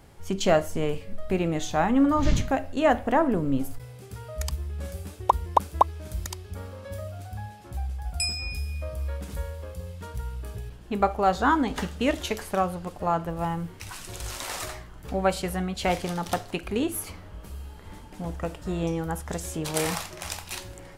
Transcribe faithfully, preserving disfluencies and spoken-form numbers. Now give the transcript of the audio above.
Сейчас я их перемешаю немножечко и отправлю в миску. И баклажаны, и перчик сразу выкладываем. Овощи замечательно подпеклись. Вот какие они у нас красивые.